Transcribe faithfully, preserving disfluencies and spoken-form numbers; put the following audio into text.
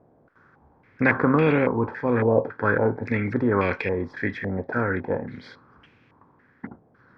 Nakamura would follow up by opening video arcades featuring Atari games.